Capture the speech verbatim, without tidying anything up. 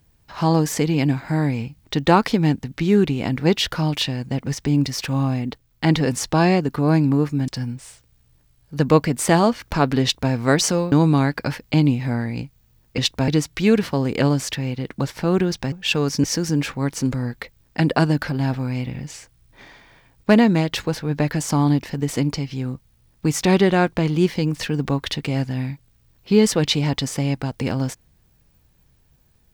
Hollow City in a hurry to document the beauty and rich culture that was being destroyed and to inspire the growing movements. The book itself, published by Verso, no mark of any hurry. It is beautifully illustrated with photos by chosen Susan Schwarzenberg and other collaborators. When I met with Rebecca Solnit for this interview, we started out by leafing through the book together. Here's what she had to say about the illustration.